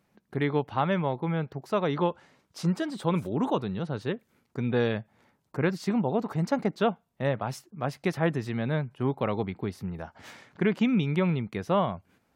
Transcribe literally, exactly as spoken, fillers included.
그리고 밤에 먹으면 독사가 이거 진짜인지 저는 모르거든요, 사실. 근데 그래도 지금 먹어도 괜찮겠죠? 예, 맛, 맛있게 잘 드시면은 좋을 거라고 믿고 있습니다. 그리고 김민경님께서